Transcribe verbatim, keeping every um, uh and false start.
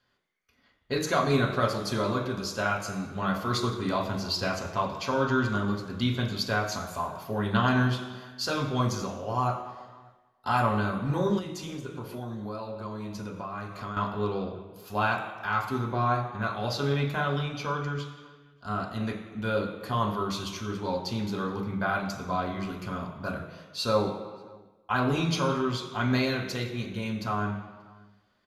It's got me in a pretzel too. I looked at the stats, and when I first looked at the offensive stats, I thought the Chargers, and then I looked at the defensive stats, and I thought the forty-niners. Seven points is a lot. I don't know. Normally, teams that perform well going into the bye come out a little flat after the bye, and that also made me kind of lean Chargers. Uh, and the, the converse is true as well. Teams that are looking bad into the bye usually come out better. So I lean Chargers. I may end up taking it game time.